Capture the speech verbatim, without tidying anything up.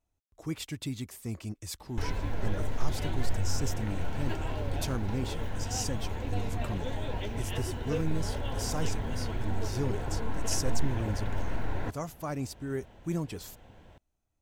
Quick strategic thinking is crucial, and with obstacles consistently impending, determination is essential in overcoming them. It's this willingness, decisiveness, and resilience that sets Marines apart. With our fighting spirit, we don't just